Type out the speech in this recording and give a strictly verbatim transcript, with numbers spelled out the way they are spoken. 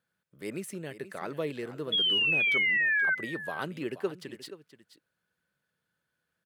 வெனிஸி நாட்டு கால்வாயிலிருந்து வந்த துர்நாற்றம் அப்படியே வாந்தி எடுக்க வச்சிடுச்சு.